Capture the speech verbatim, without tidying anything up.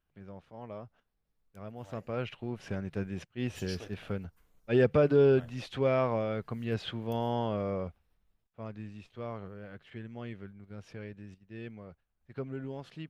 Mes enfants là. C'est vraiment Ouais, sympa, je trouve. C'est un état d'esprit, c'est c'est c'est chouette. fun. Il n'y a pas de Ouais. d'histoire euh, comme il y a souvent. euh, Enfin, des histoires. euh, actuellement, ils veulent nous insérer des idées. Moi, c'est comme le loup en slip.